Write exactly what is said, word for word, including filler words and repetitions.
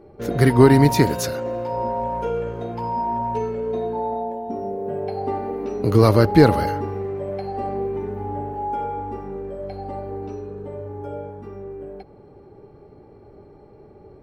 Григорий Метелица. Глава первая.